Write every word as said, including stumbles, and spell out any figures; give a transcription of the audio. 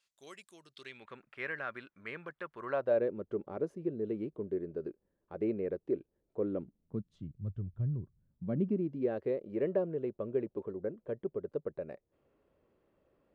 கோழிக்கோடு துறைமுகம் கேரளாவில் மேம்பட்ட பொருளாதார மற்றும் அரசியல் நிலையை கொண்டிருந்தது. அதே நேரத்தில் கொல்லம், கொச்சி மற்றும் கண்ணூர் வணிக ரீதியாக இரண்டாம் நிலை பங்களிப்புகளுடன் கட்டுப்படுத்தப்பட்டன.